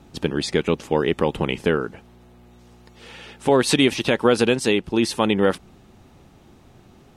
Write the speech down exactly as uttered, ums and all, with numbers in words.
It's been rescheduled for April twenty-third. For City of Chetek residents, a police funding ref-